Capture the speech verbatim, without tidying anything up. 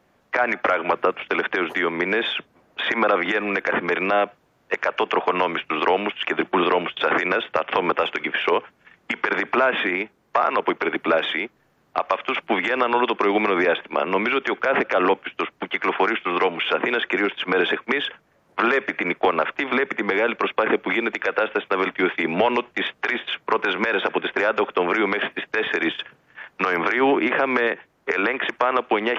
κάνει πράγματα τους τελευταίους δύο μήνες. Σήμερα βγαίνουν καθημερινά εκατό τροχονόμοι στους δρόμους, στους κεντρικούς δρόμους της Αθήνας. Θα έρθω μετά στον Κηφισό. Υπερδιπλάσιοι, πάνω από υπερδιπλάσιοι, από αυτούς που βγαίναν όλο το προηγούμενο διάστημα. Νομίζω ότι ο κάθε καλόπιστος που κυκλοφορεί στους δρόμους της Αθήνας, κυρίως τις μέρες αιχμής, βλέπει την εικόνα αυτή, βλέπει τη μεγάλη προσπάθεια που γίνεται η κατάσταση να βελτιωθεί. Μόνο τις τρεις πρώτες μέρες, από τις τριάντα Οκτωβρίου μέχρι τις τέσσερις Νοεμβρίου, είχαμε ελέγξει πάνω από εννιά